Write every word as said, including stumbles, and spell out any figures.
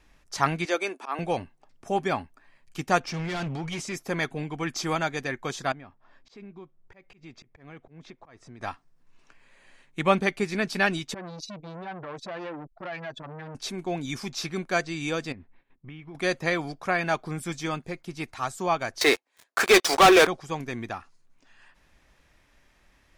장기적인 방공, 포병, 기타 중요한 무기 시스템의 공급을 지원하게 될 것이라며 신구 패키지 집행을 공식화했습니다. 이번 패키지는 지난 이천이십이 년 러시아의 우크라이나 전면 침공 이후 지금까지 이어진 미국의 대우크라이나 군수 지원 패키지 다수와 같이 크게 두 갈래로 구성됩니다.